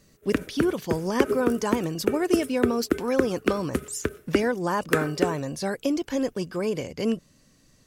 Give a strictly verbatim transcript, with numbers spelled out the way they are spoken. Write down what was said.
With beautiful lab-grown diamonds worthy of your most brilliant moments. Their lab-grown diamonds are independently graded and